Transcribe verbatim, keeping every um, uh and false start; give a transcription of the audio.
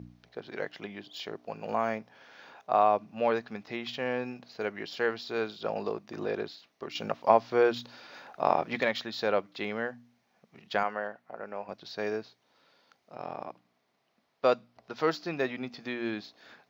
because it actually uses SharePoint Online. Uh, more documentation, set up your services, download the latest version of Office. Uh, you can actually set up Jammer, Jammer, I don't know how to say this. Uh, but the first thing that you need to do is